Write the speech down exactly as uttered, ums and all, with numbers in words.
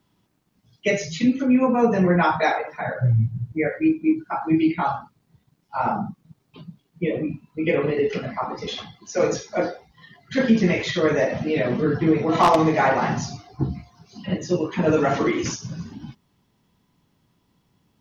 gets too communicable, then we're not that entirely. We are we we we become um, you know we, we get omitted from the competition. So it's uh, tricky to make sure that you know we're doing we're following the guidelines, and so we're kind of the referees.